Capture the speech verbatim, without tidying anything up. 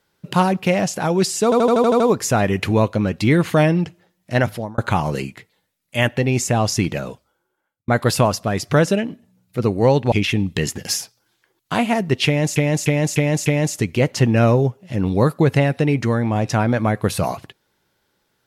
podcast, I was so, so excited to welcome a dear friend and a former colleague, Anthony Salcedo, Microsoft's Vice President for the Worldwide Business. I had the chance, chance, chance, chance, chance to get to know and work with Anthony during my time at Microsoft.